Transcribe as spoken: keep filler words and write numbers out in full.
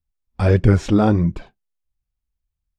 Altes Land.